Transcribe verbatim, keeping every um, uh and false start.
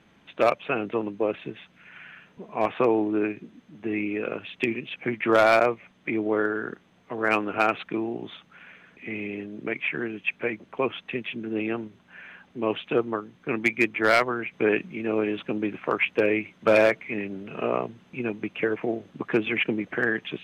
stop signs on the buses. Also, the the uh, students who drive, be aware around the high schools and make sure that you pay close attention to them. Most of them are going to be good drivers, but, you know, it is going to be the first day back, and, um, you know, be careful because there's going to be parents that's